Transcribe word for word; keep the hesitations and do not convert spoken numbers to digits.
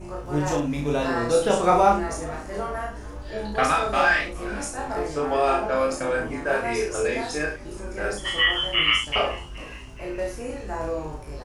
Último domingo lalo. Doctor, apa kabar? Kabar baik. Semua kawan-kawan kita di Malaysia dan